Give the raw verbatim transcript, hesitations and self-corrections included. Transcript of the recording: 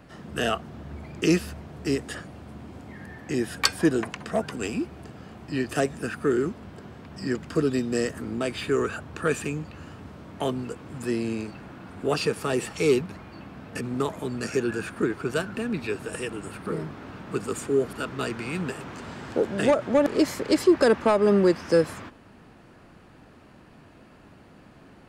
Now, if it is fitted properly, you take the screw, you put it in there and make sure it's pressing on the washer face head and not on the head of the screw, because that damages the head of the screw yeah. with the force that may be in there. Well, what, what if, if you've got a problem with the